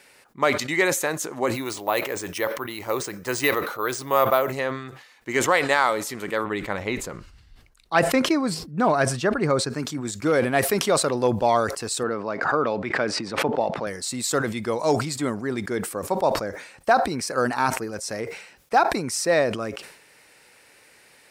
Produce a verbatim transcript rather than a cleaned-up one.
Mike, did you get a sense of what he was like as a Jeopardy host? Like, does he have a charisma about him? Because right now, it seems like everybody kind of hates him. I think he was, no, as a Jeopardy host, I think he was good. And I think he also had a low bar to sort of like hurdle because he's a football player. So you sort of, you go, oh, he's doing really good for a football player. That being said, or an athlete, let's say. That being said, like,